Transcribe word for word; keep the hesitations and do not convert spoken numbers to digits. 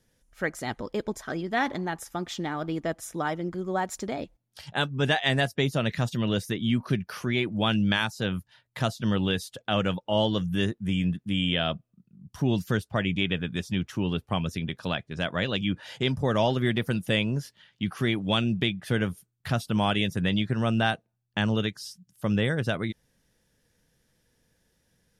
for example. It will tell you that, and that's functionality that's live in Google Ads today. Uh, but that, and that's based on a customer list that you could create one massive customer list out of all of the the the uh, pooled first-party data that this new tool is promising to collect. Is that right? Like you import all of your different things, you create one big sort of custom audience, and then you can run that analytics from there? Is that what you